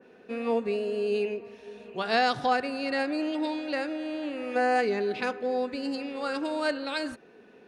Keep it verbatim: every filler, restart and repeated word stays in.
مبين وآخرين منهم لما يلحقوا بهم وهو العزيز